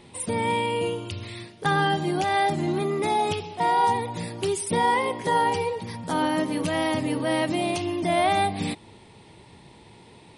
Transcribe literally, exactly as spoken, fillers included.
Say, love you every minute that we second. Love you everywhere in there.